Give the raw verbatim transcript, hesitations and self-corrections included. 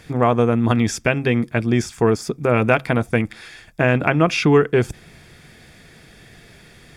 rather than money spending, at least for uh, that kind of thing. And I'm not sure if